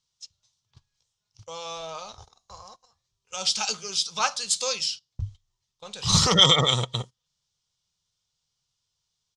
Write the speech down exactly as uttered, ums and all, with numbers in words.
Uh, está, warte, it's Deutsch. Quantas?